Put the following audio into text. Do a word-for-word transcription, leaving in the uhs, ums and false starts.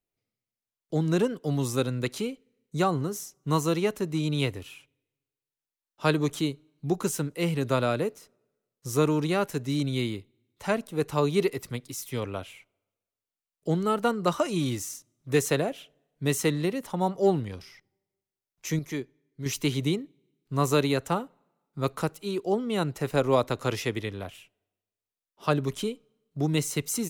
Onların omuzlarındaki yalnız nazariyat-ı diniyedir. Halbuki bu kısım ehli dalalet, zaruriyat-ı diniyeyi terk ve tağyir etmek istiyorlar. Onlardan daha iyiyiz deseler, meseleleri tamam olmuyor. Çünkü müştehidin nazariyata ve kat'i olmayan teferruata karışabilirler. Halbuki bu mezhepsiz